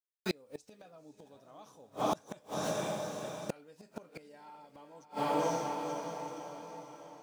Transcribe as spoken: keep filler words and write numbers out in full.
Este me ha dado muy poco trabajo. Tal vez es porque ya vamos...